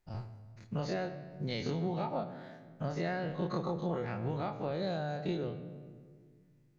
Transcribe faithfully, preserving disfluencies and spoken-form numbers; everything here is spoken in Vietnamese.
nó sẽ nhảy xuống vuông góc, nó sẽ không không không được hẳn vuông góc với uh, tia đường.